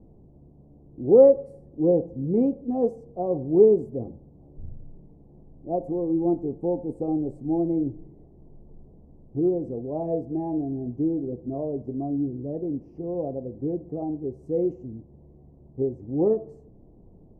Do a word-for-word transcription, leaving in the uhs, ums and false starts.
Works with meekness of wisdom. That's what we want to focus on this morning. Who is a wise man and endued with knowledge among you? Let him show out of a good conversation his works